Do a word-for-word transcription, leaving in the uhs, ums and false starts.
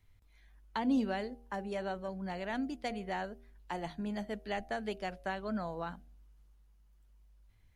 Aníbal había dado una gran vitalidad a las minas de plata de Cartago Nova.